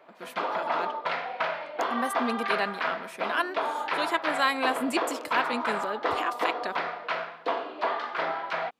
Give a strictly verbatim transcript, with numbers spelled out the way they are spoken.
Abwischen parat. Am besten winkelt ihr dann die Arme schön an. So, ich habe mir sagen lassen, siebzig Grad Winkel soll perfekter